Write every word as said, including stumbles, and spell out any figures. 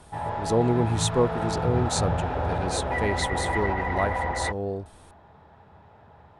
It was only when he spoke of his own subject that his face was filled with life and soul.